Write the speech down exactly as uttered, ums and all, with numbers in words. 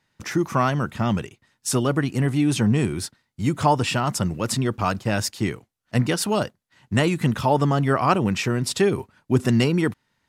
True crime or comedy, celebrity interviews or news, you call the shots on what's in your podcast queue. And guess what? Now you can call them on your auto insurance too with the Name Your...